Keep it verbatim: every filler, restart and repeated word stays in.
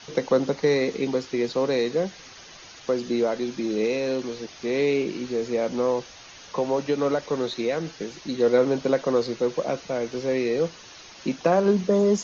Te cuento que investigué sobre ella, pues vi varios videos, no sé qué, y yo decía, no, cómo yo no la conocía antes, y yo realmente la conocí fue a través de ese video, y tal vez